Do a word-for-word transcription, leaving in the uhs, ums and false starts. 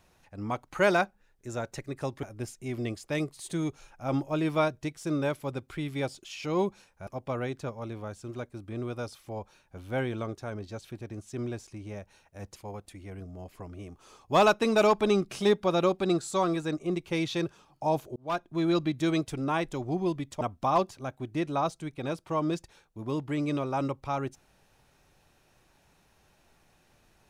And Mark Prella is our technical this evening. Thanks to um, Oliver Dixon there for the previous show. Uh, operator Oliver seems like he's been with us for a very long time. He's just fitted in seamlessly here. Uh, forward to hearing more from him. Well, I think that opening clip or that opening song is an indication of what we will be doing tonight, or who we'll be talking about. Like we did last week, and as promised, we will bring in Orlando Pirates